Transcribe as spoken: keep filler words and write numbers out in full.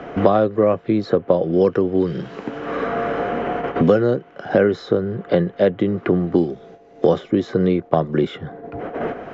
Biographies about Walter Woon. Bernard Harrison and Edwin Thumboo was recently published.